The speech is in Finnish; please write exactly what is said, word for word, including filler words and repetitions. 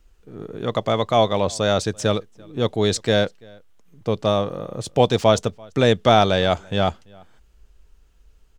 joka päivä kaukalossa ja sitten siellä joku iskee tota, Spotifysta play päälle ja, ja